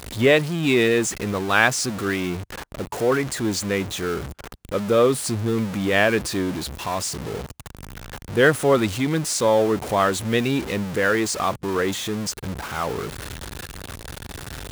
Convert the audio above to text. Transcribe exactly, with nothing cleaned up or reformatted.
Yet he is, in the last degree, according to his nature, of those to whom beatitude is possible. Therefore, the human soul requires many and various operations and powers.